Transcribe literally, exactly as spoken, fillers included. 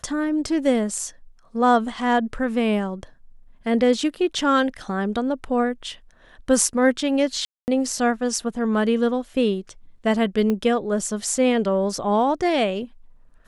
time to this, love had prevailed, and as Yuki-chan climbed on the porch, besmirching its shining surface with her muddy little feet that had been guiltless of sandals all day,